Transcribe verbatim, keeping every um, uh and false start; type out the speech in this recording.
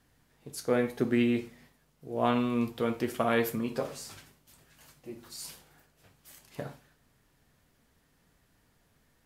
it's going to be one hundred twenty-five meters. It's, yeah.